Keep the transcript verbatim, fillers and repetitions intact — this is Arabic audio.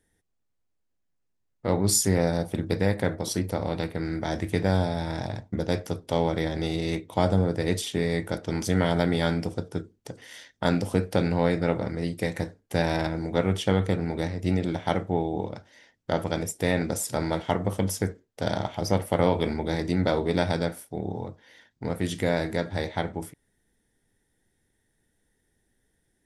بص، هي في البداية كانت بسيطة اه لكن بعد كده بدأت تتطور. يعني القاعدة ما بدأتش كتنظيم عالمي عنده خطة عنده خطة إن هو يضرب أمريكا. كانت مجرد شبكة للمجاهدين اللي حاربوا في أفغانستان. بس لما الحرب خلصت حصل فراغ، المجاهدين بقوا بلا هدف و... ومفيش جا- جبهة يحاربوا